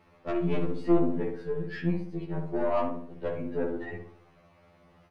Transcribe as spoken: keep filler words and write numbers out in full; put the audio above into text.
Bei jedem Szenenwechsel schließt sich der Vorhang und dahinter wird hell.